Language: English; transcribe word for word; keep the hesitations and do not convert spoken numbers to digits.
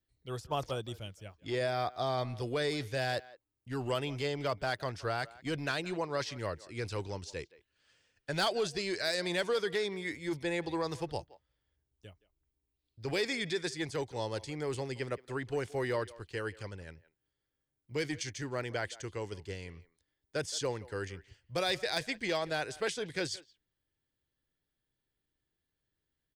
The response by the defense, yeah. Yeah, um, the way that your running game got back on track. You had ninety-one rushing yards against Oklahoma State. And that was the, I mean, every other game you, you've been able to run the football. Yeah. The way that you did this against Oklahoma, a team that was only giving up three point four yards per carry coming in, the way that your two running backs took over the game, that's so encouraging. But I, th- I think beyond that, especially because